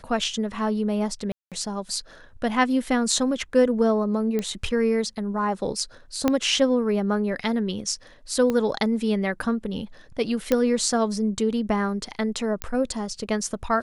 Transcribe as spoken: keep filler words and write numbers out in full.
question of how you may estimate yourselves, but have you found so much goodwill among your superiors and rivals, so much chivalry among your enemies, so little envy in their company, that you feel yourselves in duty bound to enter a protest against the part